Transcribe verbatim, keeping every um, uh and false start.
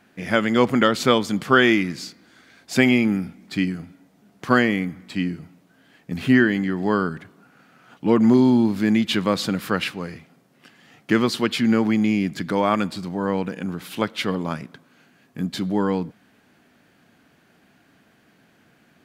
Having opened ourselves in praise, singing to you, praying to you, and hearing your word, Lord, move in each of us in a fresh way. Give us what you know we need to go out into the world and reflect your light into the world